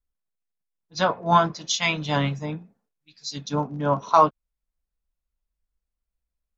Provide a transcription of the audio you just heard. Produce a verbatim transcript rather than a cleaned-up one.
I don't want to change anything, because I don't know how